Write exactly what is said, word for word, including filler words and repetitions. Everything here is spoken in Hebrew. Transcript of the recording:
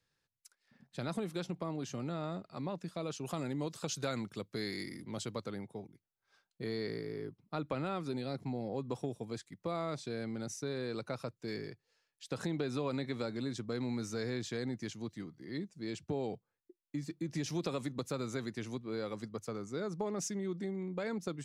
כשאנחנו נפגשנו פעם ראשונה, אמרתי לך על השולחן, אני מאוד חשדן כלפי מה שבאת למכור לי. על פניו זה נראה כמו עוד בחור חובש כיפה, שמנסה לקחת שטחים באזור הנגב והגליל, שבהם הוא מזהה שאין התיישבות יהודית, ויש פה התיישבות ערבית בצד הזה, והתיישבות ערבית בצד הזה, אז בואו נשים יהודים באמצע,